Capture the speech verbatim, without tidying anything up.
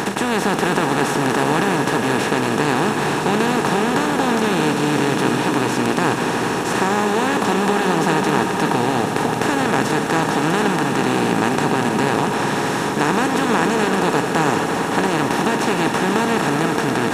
그쪽에서 들여다보겠습니다. 월요일 인터뷰 시간인데요. 오늘 건강검진 얘기를 좀 해보겠습니다. 사월 건보료 정산을 좀 앞두고 폭탄을 맞을까 겁나는 분들이 많다고 하는데요. 나만 좀 많이 내는 것 같다 하는 이런 부가책에 불만을 갖는 분들